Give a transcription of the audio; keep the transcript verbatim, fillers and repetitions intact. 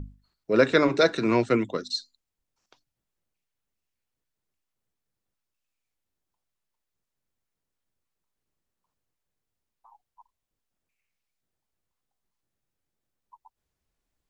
ولكن انا متاكد ان هو فيلم كويس.